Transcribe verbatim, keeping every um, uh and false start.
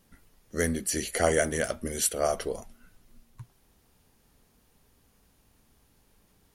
Wendet sich Kai an den Administrator.